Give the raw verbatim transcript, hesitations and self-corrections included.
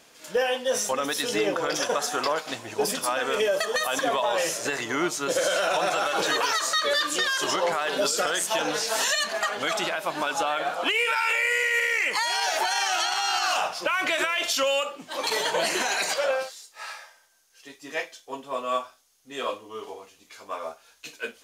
Und damit ihr sehen könnt, mit was für Leuten ich mich rumtreibe, ein überaus seriöses, konservatives, zurückhaltendes Völkchen, möchte ich einfach mal sagen, Liberty! Danke, reicht schon! Steht direkt unter einer Neonröhre heute die Kamera. Gibt ein